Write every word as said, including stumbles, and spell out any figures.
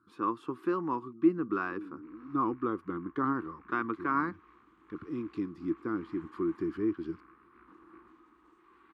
zelfs zoveel mogelijk binnen blijven. Nou, blijf bij elkaar ook. Bij elkaar? Ik heb één kind hier thuis, die heb ik voor de tv gezet.